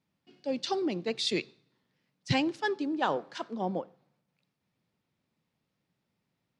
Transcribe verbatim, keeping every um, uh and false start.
對聰明的說，請分點油給我們。